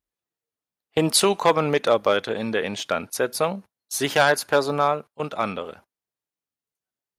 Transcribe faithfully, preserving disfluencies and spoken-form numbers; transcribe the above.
Hinzu kommen Mitarbeiter in der Instandsetzung, Sicherheitspersonal und andere.